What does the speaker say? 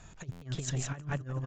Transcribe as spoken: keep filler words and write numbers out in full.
I can't say, I don't know.